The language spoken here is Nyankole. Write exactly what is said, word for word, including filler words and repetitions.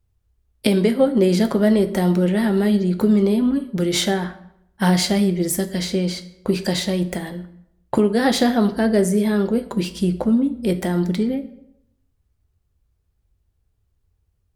Embeho neija kuba netamburira aha mayiro ikumi n'emwe buri shaaha aha shaaha ibiri z'akasheeshe kuhika shaaha itaano. Kuruga aha shaaha mukaaga z'eihangwe kuhika ikumi etamburire